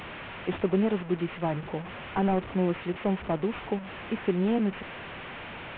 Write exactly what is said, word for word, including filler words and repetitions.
и чтобы не разбудить Ваньку, она уткнулась лицом в подушку и сильнее натянула